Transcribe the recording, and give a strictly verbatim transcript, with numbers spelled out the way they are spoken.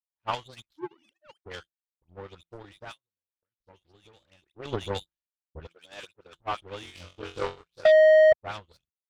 housing there. More than forty thousand both legal and illegal, would have been added to their population of just over seven thousand.